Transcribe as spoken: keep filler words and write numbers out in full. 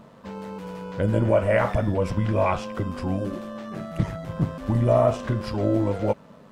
And then what happened was we lost control. We lost control of what